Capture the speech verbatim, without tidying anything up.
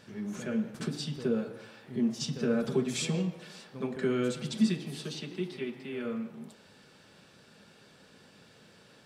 Je vais vous faire une petite, euh, une petite euh, introduction. Donc, euh, SpeechMe, c'est une société qui a été... Euh,